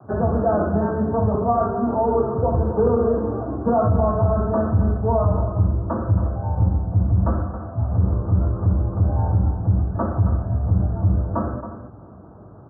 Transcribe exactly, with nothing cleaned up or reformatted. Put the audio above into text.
We got Sammy from the five two old fucking building. Trap Park on the next one.